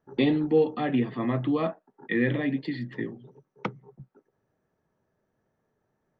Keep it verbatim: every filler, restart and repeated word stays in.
En-bo aria famatua ederra iritsi zitzaigun.